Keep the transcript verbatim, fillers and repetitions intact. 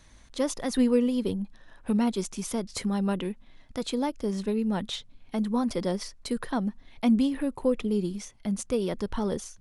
Just as we were leaving, Her Majesty said to my mother that she liked us very much and wanted us to come and be her court ladies and stay at the palace,